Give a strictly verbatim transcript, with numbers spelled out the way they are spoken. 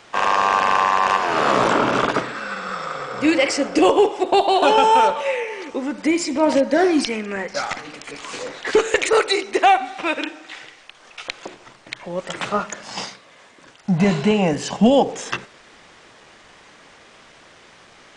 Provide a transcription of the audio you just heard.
Dude, ik zit doof. Oh. Hoeveel decibel zou dat niet zijn, maat? Ja, niet te veel. Wat doet die damper? Oh, what the fuck? Dit ding is hot.